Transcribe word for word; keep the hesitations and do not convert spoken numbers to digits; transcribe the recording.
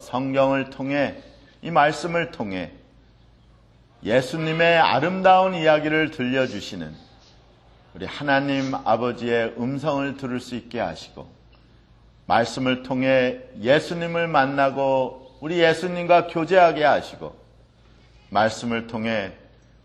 성경을 통해, 이 말씀을 통해 예수님의 아름다운 이야기를 들려주시는 우리 하나님 아버지의 음성을 들을 수 있게 하시고, 말씀을 통해 예수님을 만나고 우리 예수님과 교제하게 하시고, 말씀을 통해